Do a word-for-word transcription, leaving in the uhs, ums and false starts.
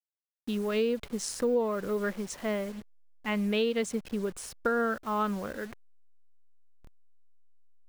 He waved his sword over his head, and made as if he would spur onward.